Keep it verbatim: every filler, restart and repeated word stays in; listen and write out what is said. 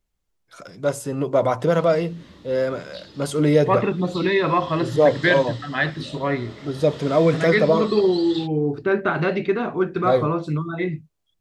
بس انه بقى بعتبرها بقى ايه، آه، مسؤوليات فترة بقى. مسؤولية بقى خلاص، انت بالظبط كبرت اه. بقى، ما عدتش صغير. بالظبط من اول انا تالتة جيت بقى. برضو في تالتة اعدادي كده، قلت بقى ايوه. خلاص ان انا ايه،